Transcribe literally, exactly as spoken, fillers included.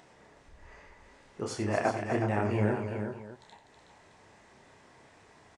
You'll see that pen down here.